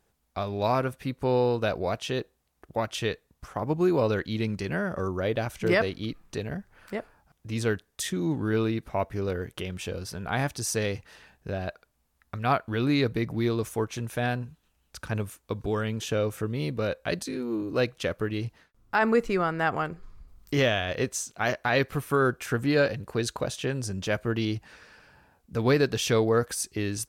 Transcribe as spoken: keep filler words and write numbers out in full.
a lot of people that watch it watch it probably while they're eating dinner or right after yep. they eat dinner. Yep. These are two really popular game shows. And I have to say that I'm not really a big Wheel of Fortune fan. It's kind of a boring show for me, but I do like Jeopardy. I'm with you on that one. Yeah, it's I, I prefer trivia and quiz questions, and Jeopardy. The way that the show works is